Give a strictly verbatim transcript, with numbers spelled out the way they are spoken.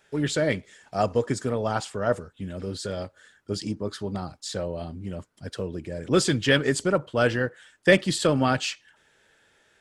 what you're saying. A uh, book is going to last forever. You know, those uh, those ebooks will not. So, um, you know, I totally get it. Listen, Jim, it's been a pleasure. Thank you so much.